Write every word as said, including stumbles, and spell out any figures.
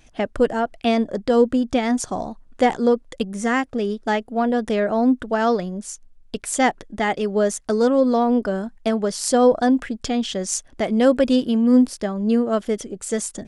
had put up an adobe dance hall that looked exactly like one of their own dwellings, except that it was a little longer and was so unpretentious that nobody in Moonstone knew of its existence.